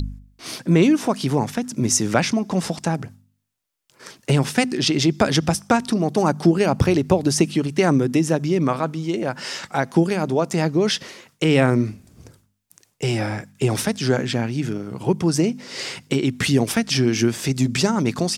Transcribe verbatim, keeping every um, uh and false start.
Mais une fois qu'ils voient, en fait, mais c'est vachement confortable. Et en fait, j'ai, j'ai pas, je ne passe pas tout mon temps à courir après les portes de sécurité, à me déshabiller, me rhabiller, à, à courir à droite et à gauche. Et, euh, et, euh, et en fait, je, j'arrive reposé. Et, et puis, en fait, je, je fais du bien à mes consciences.